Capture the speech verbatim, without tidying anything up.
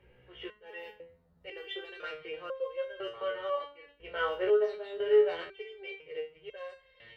وجود داره. پیدا شدن مسیحا، طغیان رودخانه‌ها، آبیاری معابر رو در بر داره و همچنین مهرگیری و